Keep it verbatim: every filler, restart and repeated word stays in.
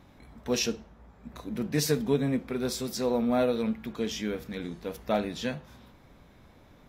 Пошто до десет години пред да се оцела мој аеродром тука живеев, нели, у Тафталиџа.